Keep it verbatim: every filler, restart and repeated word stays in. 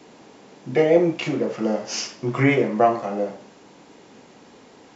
damn cute the fella grey and brown colour